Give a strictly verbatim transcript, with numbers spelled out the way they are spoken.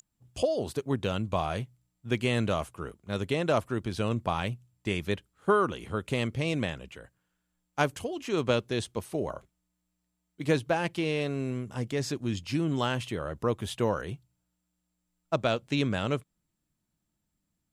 polls that were done by the Gandalf Group. Now, the Gandalf Group is owned by David Hurley, her campaign manager. I've told you about this before because back in, I guess it was June last year, I broke a story about the amount of